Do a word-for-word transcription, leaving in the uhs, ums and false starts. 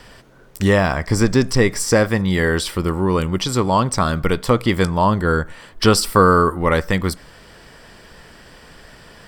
Yeah, because it did take seven years for the ruling, which is a long time, but it took even longer just for what I think was